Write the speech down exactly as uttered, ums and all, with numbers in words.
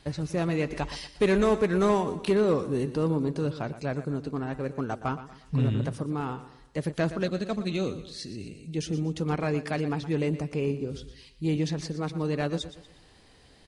esa sociedad mediática. Pero no, pero no quiero en todo momento dejar claro que no tengo nada que ver con la P A, con mm. la plataforma de afectados por la hipoteca, porque yo, yo soy mucho más radical y más violenta que ellos, y ellos, al ser más moderados,